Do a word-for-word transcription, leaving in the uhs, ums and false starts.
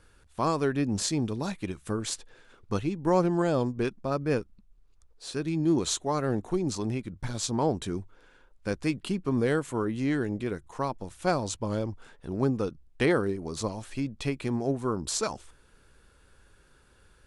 Father didn't seem to like it at first, but he brought him round bit by bit. Said he knew a squatter in Queensland he could pass him on to, that they'd keep him there for a year and get a crop of fowls by him, and when the dairy was off he'd take him over himself.